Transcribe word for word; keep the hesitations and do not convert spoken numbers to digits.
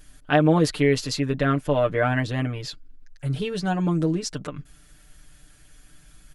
I am always curious to see the downfall of your honor's enemies, and he was not among the least of them.